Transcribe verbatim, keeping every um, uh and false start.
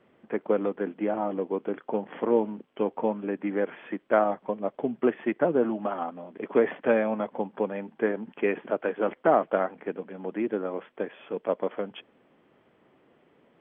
è quello del dialogo, del confronto con le diversità, con la complessità dell'umano, e questa è una componente che è stata esaltata anche, dobbiamo dire, dallo stesso Papa Francesco.